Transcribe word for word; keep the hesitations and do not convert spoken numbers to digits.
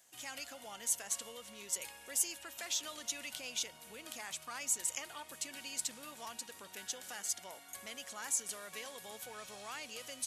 County Kiwanis Festival of Music. Receive professional adjudication, win cash prizes, and opportunities to move on to the provincial festival. Many classes are available for a variety of instruments.